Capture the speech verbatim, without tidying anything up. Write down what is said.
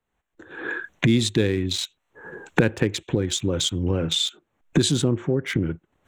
These days, that takes place less and less. This is unfortunate.